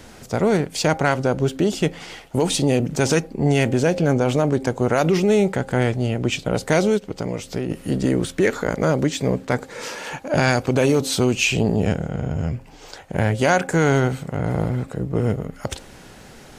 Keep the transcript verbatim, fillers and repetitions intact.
Второе, вся правда об успехе вовсе не обязательно, не обязательно должна быть такой радужной, как они обычно рассказывают, потому что идея успеха, она обычно вот так э, подается очень э, ярко, э, как бы